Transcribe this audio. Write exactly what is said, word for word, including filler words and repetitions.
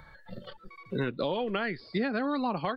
Oh, nice. Yeah, there were a lot of hard